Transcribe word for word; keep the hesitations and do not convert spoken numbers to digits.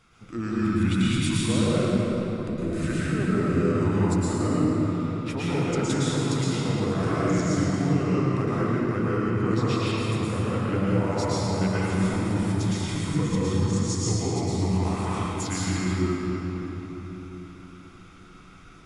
Äh, wichtig zu sein. Profil der Konzerne. Schon mal sechsundfünfzig Komma dreiunddreißig Sekunden bei der Meisterschaft von vergangenen Jahr aus dem F fünfundfünfzig Flugzeug. Das ist sofort so noch achtzehn.